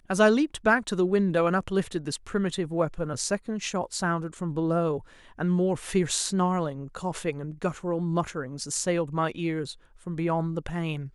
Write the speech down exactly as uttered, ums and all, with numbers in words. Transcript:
As I leaped back to the window and uplifted this primitive weapon, a second shot sounded from below, and more fierce snarling, coughing, and guttural mutterings assailed my ears from beyond the pane.